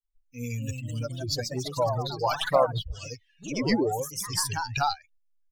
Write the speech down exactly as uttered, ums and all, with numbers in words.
And if you went up to Saint Louis Cardinals and watched Cardinals play, you wore the suit and tie.